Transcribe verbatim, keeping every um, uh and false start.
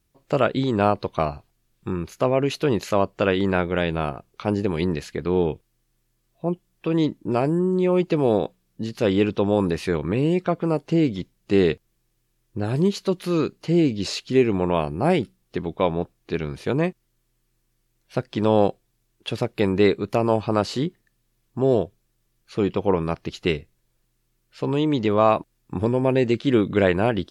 たらいいなとか、うん、伝わる人に伝わったらいいなぐらいな感じでもいいんですけど、本当に何においても実は言えると思うんですよ。明確な定義って何一つ定義しきれるものはないって僕は思ってるんですよね。さっきの著作権で歌の話もそういうところになってきて、その意味ではモノマネできるぐらいな力